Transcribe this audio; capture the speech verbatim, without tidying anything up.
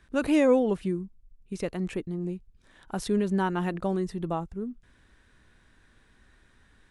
"Look here, all of you," he said entreatingly, as soon as Nana had gone into the bathroom.